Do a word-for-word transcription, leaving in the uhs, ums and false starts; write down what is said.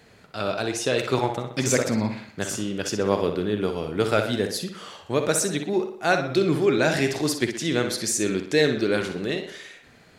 Euh, Alexia et Corentin. Exactement. Merci, merci d'avoir donné leur, leur avis là-dessus. On va passer du coup à de nouveau la rétrospective, hein, parce que c'est le thème de la journée.